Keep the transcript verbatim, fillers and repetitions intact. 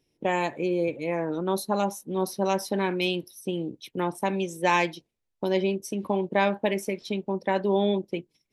Pra, é, é, o nosso, rela- nosso relacionamento, assim, tipo, nossa amizade, quando a gente se encontrava, parecia que tinha encontrado ontem.